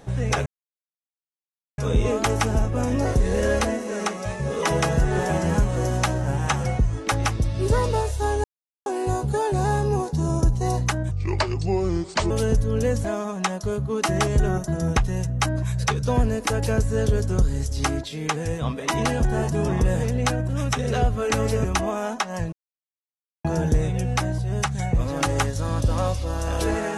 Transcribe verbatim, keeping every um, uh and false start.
J'aurais tous les ans, on n'a que côté le côté. Ce que ton ex a cassé, je te restituerai. Embellir ta douleur, c'est la volée de moi. Collé, on les entend parler.